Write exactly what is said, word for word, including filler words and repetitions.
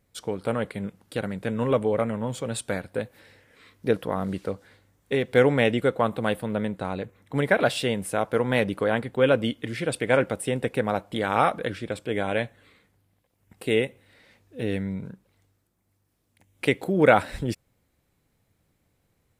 ascoltano e che chiaramente non lavorano, non sono esperte del tuo ambito. E per un medico è quanto mai fondamentale. Comunicare la scienza per un medico è anche quella di riuscire a spiegare al paziente che malattia ha, e riuscire a spiegare che, ehm, che cura gli